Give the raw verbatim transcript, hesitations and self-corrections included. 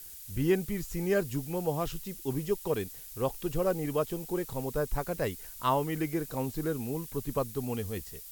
বিএনপির সিনিয়র যুগ্ম মহাসচিব অভিযোগ করেন, রক্তঝরা নির্বাচন করে ক্ষমতায় থাকাটাই আওয়ামী লীগের কাউন্সিলের মূল প্রতিপাদ্য মনে হয়েছে